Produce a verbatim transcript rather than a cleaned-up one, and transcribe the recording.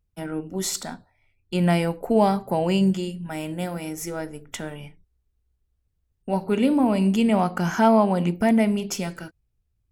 ya Robusta inayokuwa kwa wingi maeneo ya Ziwa Victoria. Wakulima wengine wa kahawa walipanda miti ya kakao